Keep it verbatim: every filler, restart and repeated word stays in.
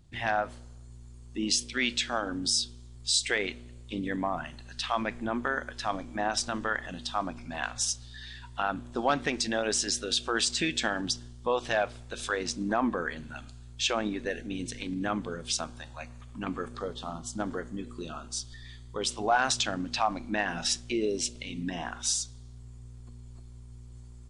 have these three terms straight in your mind: atomic number, atomic mass number, and atomic mass. Um, the one thing to notice is those first two terms both have the phrase number in them, showing you that it means a number of something, like number of protons, number of nucleons. Whereas the last term, atomic mass, is a mass.